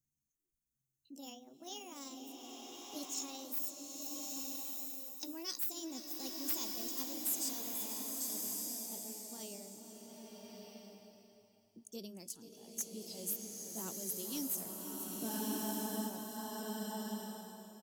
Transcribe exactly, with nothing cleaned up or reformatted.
very aware of, because, and we're not saying that, like we said, there's evidence to show that there are children that require getting their tongue clipped, because that was the answer. But